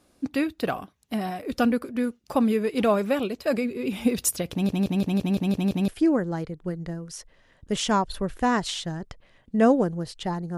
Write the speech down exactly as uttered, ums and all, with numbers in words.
inte ut idag. Eh, utan du, du kommer ju idag i väldigt hög utsträckning. Fewer lighted windows. The shops were fast shut. No one was chatting on